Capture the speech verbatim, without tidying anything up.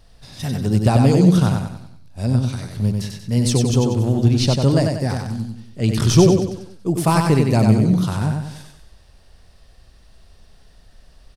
Ja, dan wil ik daarmee omgaan. He, dan ga ik met mensen om, zoals bijvoorbeeld Richard de Let. Ja, die eet gezond. Hoe vaker ik daarmee omga,